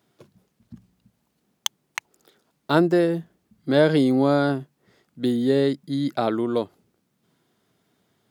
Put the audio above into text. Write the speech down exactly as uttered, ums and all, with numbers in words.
Ande meriwa beye i alulɔ.